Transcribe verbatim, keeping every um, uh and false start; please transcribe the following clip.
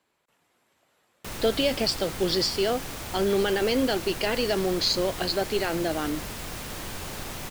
Tot i aquesta oposició, el nomenament del vicari de Montsó es va tirar endavant.